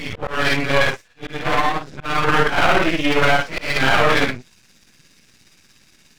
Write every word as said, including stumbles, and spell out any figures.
reporting that the John's number out of the U S came out and